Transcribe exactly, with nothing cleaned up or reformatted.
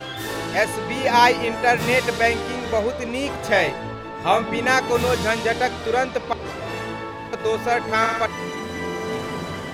S B I internet banking बहुत नीक छै। हम बिना कोनो झंझटक तुरंत दोसर ठाम